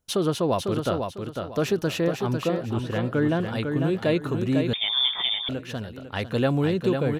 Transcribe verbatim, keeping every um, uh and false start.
जसो जसो वापरता तशें तशें आमकां दुसऱ्यांकडल्यान आयकूनय कांय खबरी लक्षांत येतात. आयकल्यामुळेय त्यो कळटात.